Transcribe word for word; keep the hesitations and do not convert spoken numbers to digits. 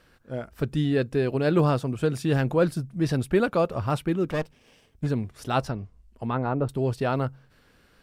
Ja. Fordi at uh, Ronaldo har, som du selv siger, han kunne altid, hvis han spiller godt og har spillet godt, ligesom Zlatan og mange andre store stjerner,